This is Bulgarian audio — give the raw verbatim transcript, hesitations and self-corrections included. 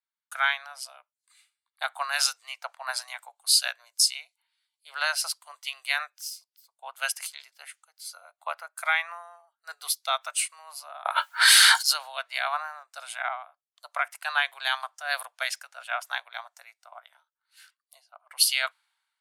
Украйна за, ако не за дни, то поне за няколко седмици и влезе с контингент около двеста хиляди души, което е крайно недостатъчно за завладяване на държава. На практика най-голямата европейска държава с най-голяма територия. Русия